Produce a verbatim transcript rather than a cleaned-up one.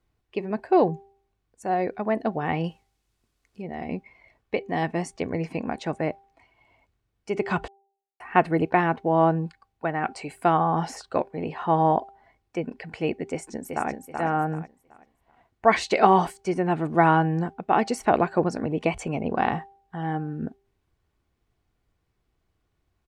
give them a call. So I went away, you know, a bit nervous, didn't really think much of it. Did a couple, had a really bad one, went out too fast, got really hot, didn't complete the distance that I'd done, brushed it off, did another run, but I just felt like I wasn't really getting anywhere. Um,